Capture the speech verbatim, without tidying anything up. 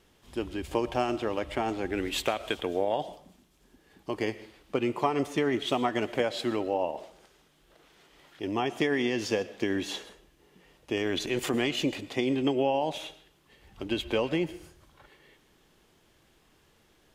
the, the photons or electrons are going to be stopped at the wall. Okay, but in quantum theory, some are going to pass through the wall. And my theory is that there's, there's information contained in the walls of this building.